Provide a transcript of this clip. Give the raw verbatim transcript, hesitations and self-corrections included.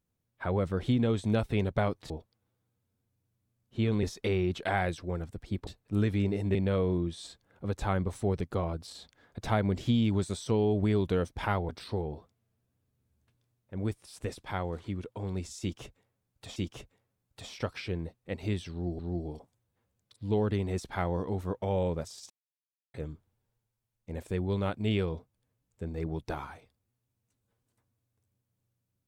However, he knows nothing about the He only his age as one of the people living in the knows of a time before the gods, a time when he was the sole wielder of power and control. And with this power, he would only seek to seek destruction and his rule, rule, lording his power over all that seek him. And if they will not kneel, then they will die.